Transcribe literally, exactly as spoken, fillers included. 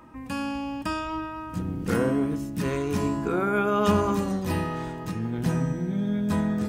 Birthday girl. Mm-hmm.